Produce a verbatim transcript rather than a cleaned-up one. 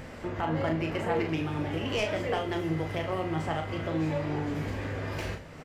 Kamukan dito sa amin may mga maliliit. Ang tawag namin bukeron. Masarap itong